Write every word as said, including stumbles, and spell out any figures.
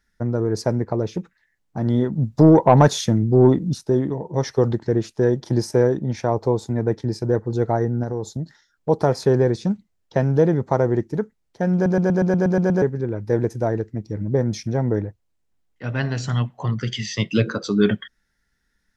böyle sendikalaşıp hani bu amaç için, bu işte hoş gördükleri işte kilise inşaatı olsun ya da kilisede yapılacak ayinler olsun, o tarz şeyler için kendileri bir para biriktirip kendileri de de de de de de de de yapabilirler. Devleti dahil etmek yerine. Benim düşüncem böyle. Ya ben de sana bu konuda kesinlikle katılıyorum.